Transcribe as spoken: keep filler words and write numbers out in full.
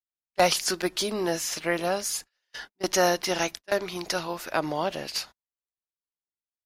Gleich zu Beginn des Thrillers wird der Direktor im Hinterhof ermordet.